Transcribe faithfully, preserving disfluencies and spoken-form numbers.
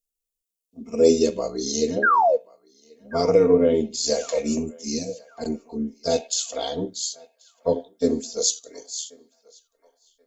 Rei de Baviera, va reorganitzar Caríntia en comtats francs poc temps després.